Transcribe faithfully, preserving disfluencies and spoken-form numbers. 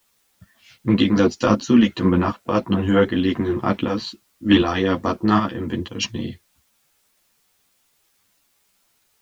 Im Gegensatz dazu liegt im benachbarten und höher gelegenen Atlas Wilaya Batna im Winter Schnee.